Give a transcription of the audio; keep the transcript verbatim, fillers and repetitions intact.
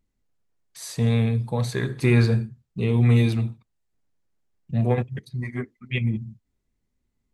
Sim, com certeza. Eu mesmo. Um bom dia comigo.